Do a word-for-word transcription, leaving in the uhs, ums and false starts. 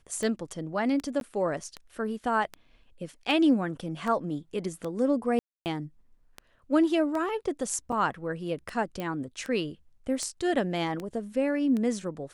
The simpleton went into the forest, for he thought, "If anyone can help me, it is the little gray man." When he arrived at the spot where he had cut down the tree, there stood a man with a very miserable